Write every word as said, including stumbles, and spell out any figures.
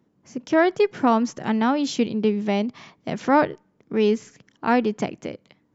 security prompts are now issued in the event that fraud risks are detected